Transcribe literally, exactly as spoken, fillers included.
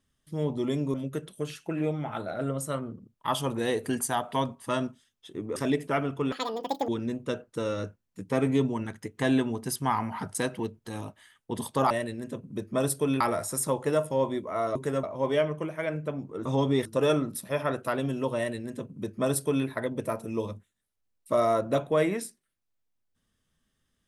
اسمه دولينجو، ممكن تخش كل يوم على الاقل مثلا عشر دقائق تلت ساعه، بتقعد فاهم، يخليك تعمل كل حاجه، ان انت تكتب وان انت ت- تترجم، وانك تتكلم وتسمع محادثات وت... وتختار، يعني ان انت بتمارس كل على اساسها وكده. فهو بيبقى كده، هو بيعمل كل حاجه، ان انت هو بالطريقه الصحيحه لتعليم اللغه، يعني ان انت بتمارس كل الحاجات بتاعه اللغه، فده كويس.